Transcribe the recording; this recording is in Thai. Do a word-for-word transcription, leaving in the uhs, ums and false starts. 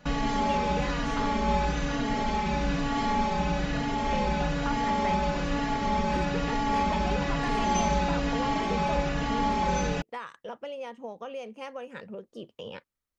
แล้วปริญญาโทก็เรียนแค่บริหารธุรกิจอะไรเงี้ย